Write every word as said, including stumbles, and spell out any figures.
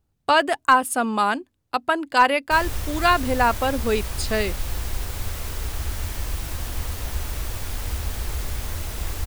पद आ सम्मान अपन कार्यकाल पूरा भेला पर होइत छै।